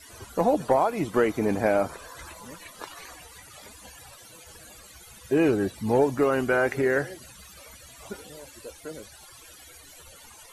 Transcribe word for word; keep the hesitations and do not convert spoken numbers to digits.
The whole body's breaking in half. Ew, there's mold growing back here.